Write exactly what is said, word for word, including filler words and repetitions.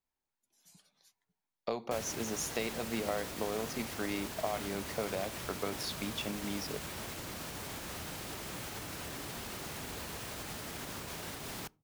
Opus is a state-of-the-art, royalty-free audio codec for both speech and music.